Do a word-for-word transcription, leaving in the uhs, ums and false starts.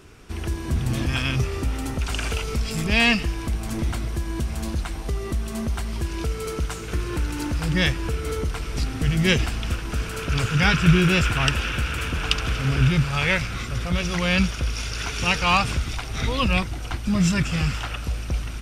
And see that? Okay, pretty good. And I forgot to do this part. I'm going to jib higher. So come into the wind, back off, pull it up as much as I can.